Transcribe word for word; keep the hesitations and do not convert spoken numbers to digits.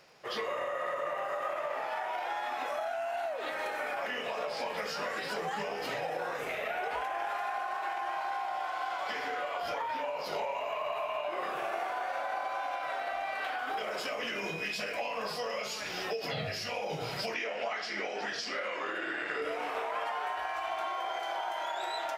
Are you motherfuckers ready for Gothard? Give it up for Gothard! I gotta tell you, it's an honor for us opening the show for the almighty Obituary.